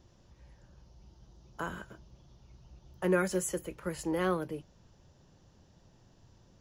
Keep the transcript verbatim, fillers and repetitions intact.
uh, a narcissistic personality